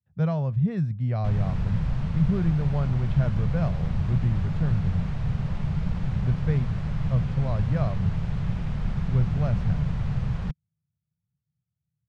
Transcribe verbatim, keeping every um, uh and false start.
that all of his Giayatham, including the one which had rebelled, would be returned to him. The fate of Tla'Yub was less happy.